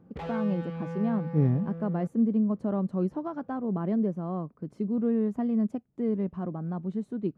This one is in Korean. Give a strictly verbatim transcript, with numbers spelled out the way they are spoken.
식당에 이제 가시면 예. 아까 말씀드린 것처럼 저희 서가가 따로 마련돼서 그 지구를 살리는 책들을 바로 만나보실 수도 있고